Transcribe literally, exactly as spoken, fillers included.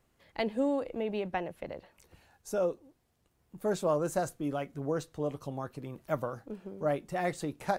And who maybe benefited? So, first of all, this has to be like the worst political marketing ever, mm-hmm. right? To actually cut